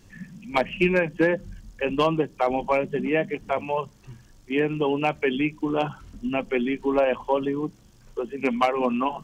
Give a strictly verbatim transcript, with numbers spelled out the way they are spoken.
Imagínense en dónde estamos. Parecería que estamos viendo una película, una película de Hollywood, pero sin embargo no.